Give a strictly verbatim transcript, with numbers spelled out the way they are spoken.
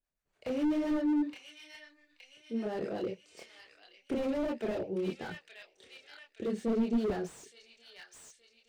Eh, vale, vale. Primera pregunta. ¿Preferirías